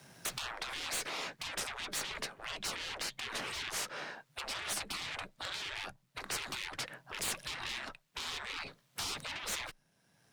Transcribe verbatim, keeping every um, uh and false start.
Please go to the website rightsound dot health and use the code A R I. It's a code. That's A R I.